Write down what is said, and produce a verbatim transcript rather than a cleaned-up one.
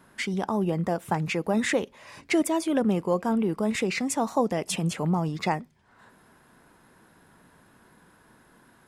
十亿澳元的反制关税，这加剧了美国钢铝关税生效后的全球贸易战。